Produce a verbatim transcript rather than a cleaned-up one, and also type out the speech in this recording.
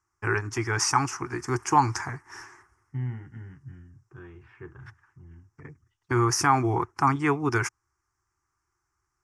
的人这个相处的这个状态。嗯嗯嗯，对，是的，嗯，对，就像我当业务的时候。